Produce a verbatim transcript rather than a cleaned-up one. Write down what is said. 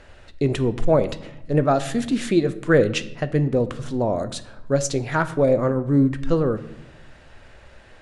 into a point, and about fifty feet of bridge had been built with logs, resting halfway on a rude pillar.